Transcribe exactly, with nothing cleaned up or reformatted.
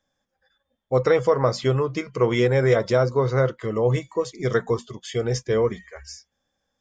Otra información útil proviene de hallazgos arqueológicos y reconstrucciones teóricas.